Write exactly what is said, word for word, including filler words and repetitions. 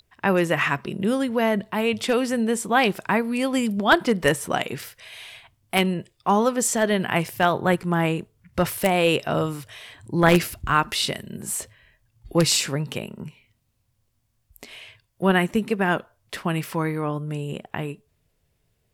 I was a happy newlywed. I had chosen this life. I really wanted this life. And all of a sudden, I felt like my buffet of life options was shrinking. When I think about twenty-four-year-old me, I